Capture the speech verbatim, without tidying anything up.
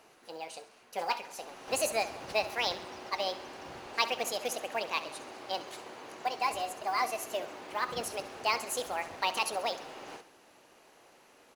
in the ocean to an electrical signal. This is the, the frame of a high-frequency acoustic recording package. And what it does is it allows us to drop the instrument down to the seafloor by attaching a weight.